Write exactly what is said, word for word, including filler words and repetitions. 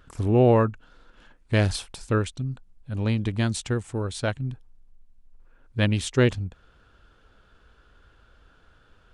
"The Lord," gasped Thurston, and leaned against her for a second. Then he straightened.